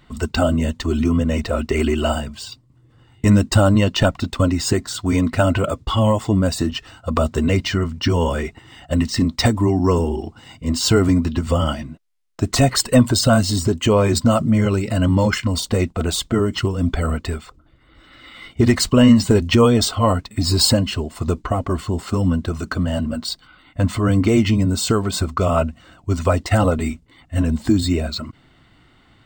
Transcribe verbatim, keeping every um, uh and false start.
of the Tanya to illuminate our daily lives. In the Tanya, chapter twenty-six, we encounter a powerful message about the nature of joy and its integral role in serving the divine. The text emphasizes that joy is not merely an emotional state but a spiritual imperative. It explains that a joyous heart is essential for the proper fulfillment of the commandments and for engaging in the service of God with vitality and enthusiasm.